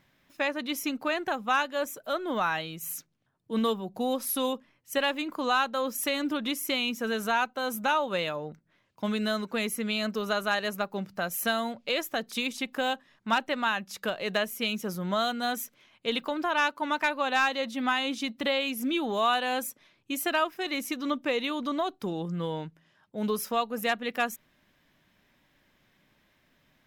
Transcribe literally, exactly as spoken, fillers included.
Oferta de cinquenta vagas anuais. O novo curso será vinculado ao Centro de Ciências Exatas da U E L, combinando conhecimentos das áreas da computação, estatística, matemática e das ciências humanas. Ele contará com uma carga horária de mais de três mil horas e será oferecido no período noturno. Um dos focos é a aplicação